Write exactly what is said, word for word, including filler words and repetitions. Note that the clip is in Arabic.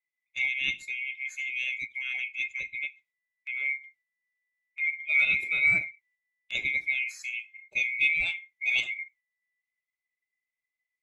هناك في في نيجاتيف معانا البيت نيجاتيف تمام. على اكس بقى نيجاتيف تايمز سي تبدلها تمام.